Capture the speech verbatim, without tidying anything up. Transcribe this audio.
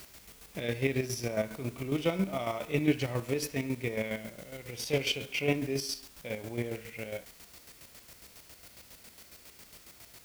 Uh, here is a conclusion. Uh, energy harvesting uh, research trends uh, were uh,